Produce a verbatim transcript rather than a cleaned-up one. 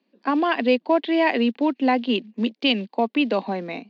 ᱟᱢᱟᱜ ᱨᱮᱠᱚᱨᱰ ᱨᱮᱭᱟᱜ ᱨᱤᱯᱳᱨᱴ ᱞᱟᱹᱜᱤᱫ ᱢᱤᱫᱴᱟᱝ ᱠᱚᱯᱤ ᱫᱚᱦᱚᱭ ᱢᱮ ᱾